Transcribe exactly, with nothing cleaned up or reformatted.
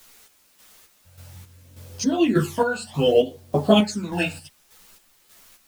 Drill your first hole approximately